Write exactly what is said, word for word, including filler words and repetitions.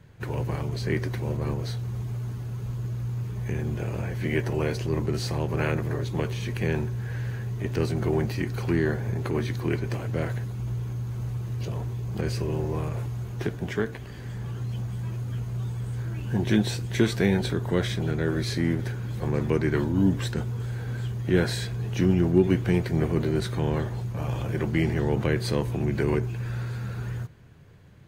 twelve hours, eight to twelve hours. And uh, if you get the last little bit of solvent out of it, or as much as you can, it doesn't go into your clear and cause your clear to die back. So, nice little uh, tip and trick. And just, just to answer a question that I received from my buddy the Roobster. Yes, Junior will be painting the hood of this car. Uh, it'll be in here all by itself when we do it.